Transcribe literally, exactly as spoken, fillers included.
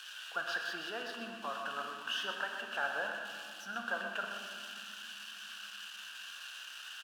Quan s'exigeix l'import de la reducció practicada, no cal intervenir.